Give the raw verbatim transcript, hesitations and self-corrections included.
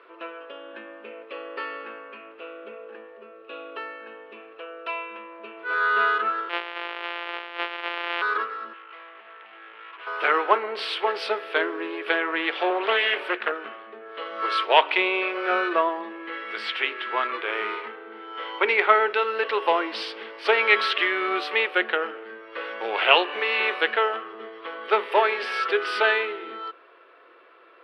There once was a very, very holy vicar, was walking along the street one day, when he heard a little voice saying, "Excuse me, vicar, oh help me, vicar," the voice did say.